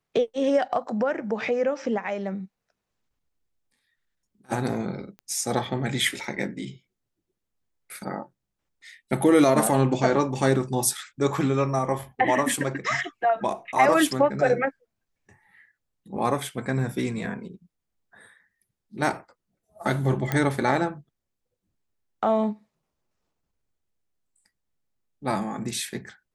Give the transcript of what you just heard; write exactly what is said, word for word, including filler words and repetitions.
ايه هي اكبر بحيرة في العالم؟ انا الصراحه ماليش في الحاجات دي. ف انا كل اللي اعرفه عن طب البحيرات بحيره ناصر، ده كل اللي انا اعرفه، وما اعرفش مكان. طب ما حاول اعرفش تفكر مكانها. مثلا. ما اعرفش مكانها فين يعني. لا. اكبر بحيره في العالم. اه. لا، ما عنديش فكره.